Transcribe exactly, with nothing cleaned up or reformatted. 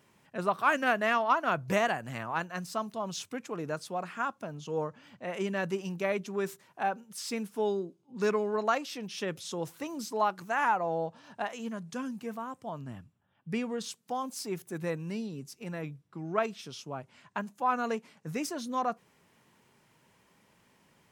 It's like, I know now, I know better now. And, and sometimes spiritually, that's what happens. Or, uh, you know, they engage with um, sinful little relationships or things like that. Or, uh, you know, don't give up on them. Be responsive to their needs in a gracious way. And finally, this is not a